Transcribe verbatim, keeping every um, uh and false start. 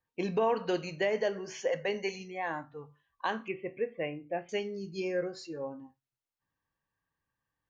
Il bordo di Daedalus è ben delineato, anche se presenta segni di erosione.